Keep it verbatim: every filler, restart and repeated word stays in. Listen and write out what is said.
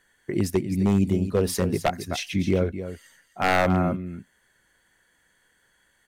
it is that you need, and you've got to send it back to the studio. Um,